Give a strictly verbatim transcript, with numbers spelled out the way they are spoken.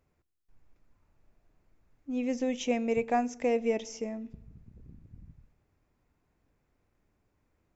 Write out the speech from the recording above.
невезучие американская версия